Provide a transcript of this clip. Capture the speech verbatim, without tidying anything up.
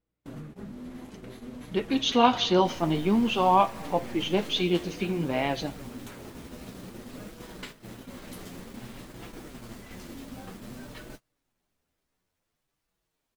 De útslach sil fan 'e jûnsôf op ús webside te finen wêze.